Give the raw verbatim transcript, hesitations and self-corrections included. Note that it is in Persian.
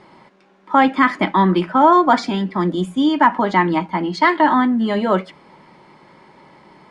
پایتخت آمریکا واشنگتن دی سی و پرجمعیت ترین شهر آن نیویورک